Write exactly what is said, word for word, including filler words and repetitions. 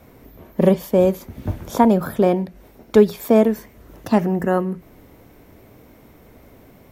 Ruffydd, Llanuwchlyn, Dwyffurf, Cefngrwm.